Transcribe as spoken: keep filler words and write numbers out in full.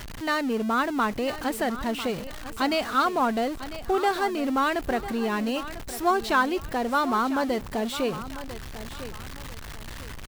ના નિર્માણ માટે અસર થશે અને આ મોડલ પુનઃનિર્માણ પ્રક્રિયાને સ્વચાલિત કરવામાં મદદ કરશે.